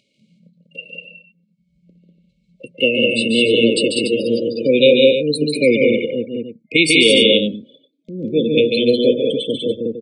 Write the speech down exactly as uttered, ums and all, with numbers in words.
Don't actually know what it is. What was the code? P C A. Oh, good. Okay, let's go.